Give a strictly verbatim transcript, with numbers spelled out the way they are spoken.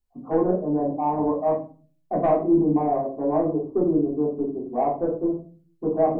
Dakota, and then Iowa up about eighty miles. So a lot of the city in the district is Rochester, which happens